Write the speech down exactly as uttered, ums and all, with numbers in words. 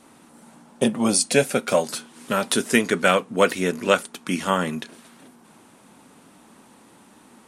It was difficult not to think about what he had left behind.